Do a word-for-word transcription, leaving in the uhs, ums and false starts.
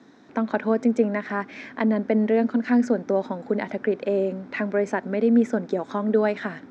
ต้องขอโทษจริงๆนะคะอันนั้นเป็นเรื่องค่อนข้างส่วนตัวของคุณอรรถกฤษเองทางบริษัทไม่ได้มีส่วนเกี่ยวข้องด้วยค่ะ